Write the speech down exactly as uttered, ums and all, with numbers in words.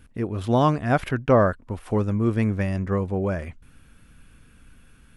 It was long after dark before the moving van drove away.